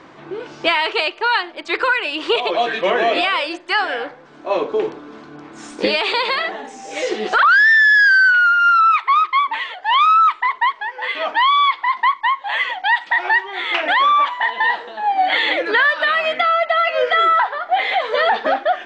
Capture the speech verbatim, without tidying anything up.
Yeah, okay, come on. It's recording. Oh, it's recording? Yeah, you do. Yeah. Oh, cool. Yeah. No, doggy, no, doggy, no.